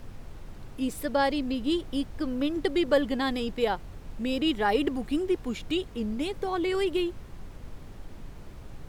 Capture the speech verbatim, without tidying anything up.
इस बारी मिगी इक मिंट बी बलगना नेईं पेआ। मेरी राइड बुकिंग दी पुश्टी इन्ने तौले होई गेई!